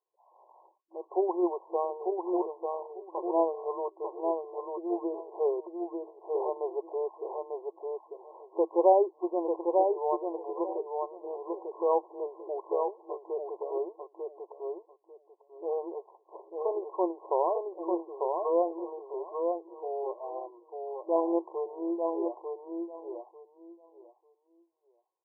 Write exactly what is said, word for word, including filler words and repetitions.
But Paul here was saying, Paul here was saying, allowing the Lord to move in his head, move in his head, him as a person, him as a person. So today, we're going to today, we're going to look at one, look at twelve and fourteen of chapter three, of chapter three. And it's twenty twenty-five, twenty twenty-five, creation is creation for, um, for going into a new, going into a new year.